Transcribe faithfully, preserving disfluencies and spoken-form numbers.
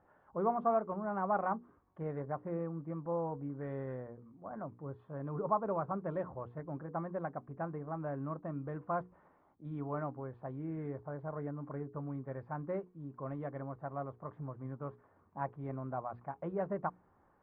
Hoy vamos a hablar con una navarra que desde hace un tiempo vive, bueno, pues en Europa, pero bastante lejos, ¿eh? Concretamente en la capital de Irlanda del Norte, en Belfast, y bueno, pues allí está desarrollando un proyecto muy interesante y con ella queremos charlar los próximos minutos aquí en Onda Vasca. Ella es de Tamara.